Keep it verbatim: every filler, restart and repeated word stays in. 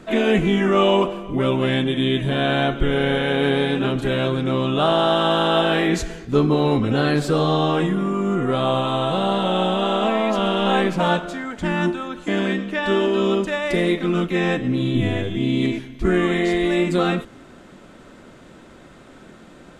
A hero, well, when did it happen? I'm telling no lies. The moment I saw you rise, hot to handle, human candle. Take a look at me, heavy brains on